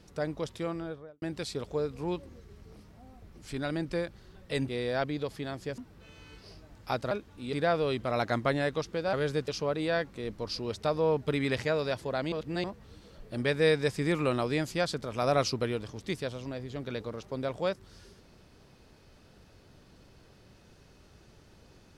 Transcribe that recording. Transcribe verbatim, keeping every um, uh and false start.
Está en cuestión realmente si el juez Ruth finalmente en que ha habido financiación a través y tirado y para la campaña de Cospedal a través de tesorería que por su estado privilegiado de aforamiento, en vez de decidirlo en la audiencia, se trasladara al Superior de Justicia. Esa es una decisión que le corresponde al juez.